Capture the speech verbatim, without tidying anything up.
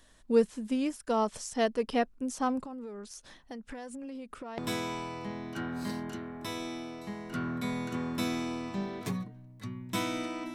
With these Goths had the captain some converse, and presently he cried,